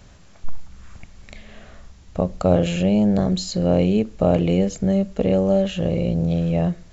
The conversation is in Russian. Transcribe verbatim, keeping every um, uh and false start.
покажи нам свои полезные приложения